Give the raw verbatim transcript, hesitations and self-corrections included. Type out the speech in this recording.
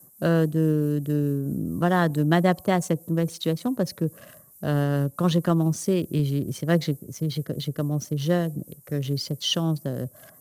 heu, de de voilà, de m'adapter à cette nouvelle situation parce que, heu, quand j'ai commencé et j'ai c'est vrai que j'ai c'est j'ai co j'ai commencé jeune et que j'ai eu cette chance de